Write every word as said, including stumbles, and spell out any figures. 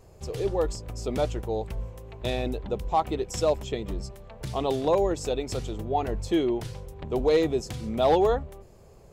So it works symmetrical, and the pocket itself changes. On a lower setting, such as one or two, the wave is mellower,